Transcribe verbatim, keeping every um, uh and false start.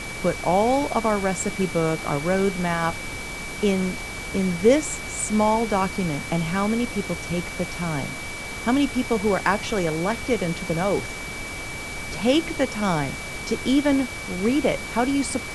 put all of our recipe book, our roadmap in, in this small document, and how many people take the time? How many people who are actually elected and took an oath take the time to even read it? How do you support